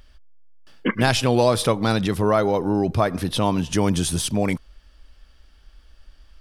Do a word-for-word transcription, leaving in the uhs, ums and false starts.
National Livestock Manager for Ray White Rural, Peyton Fitzsimons, joins us this morning.